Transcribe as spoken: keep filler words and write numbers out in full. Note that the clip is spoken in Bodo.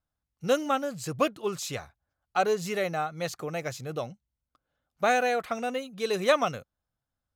नों मानो जोबोद अलसिया आरो जिरायना मेचखौ नायगासिनो दं? बायह्रायाव थांनानै गेलेहैया मानो?